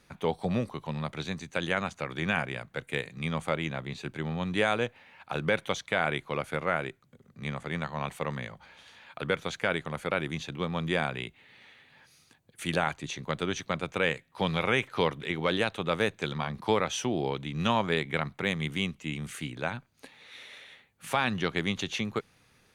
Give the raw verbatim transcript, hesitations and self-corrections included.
o comunque con una presenza italiana straordinaria, perché Nino Farina vinse il primo mondiale, Alberto Ascari con la Ferrari, Nino Farina con Alfa Romeo, Alberto Ascari con la Ferrari vinse due mondiali filati, cinquantadue cinquantatré, con record eguagliato da Vettel ma ancora suo di nove gran premi vinti in fila. Fangio che vince cinque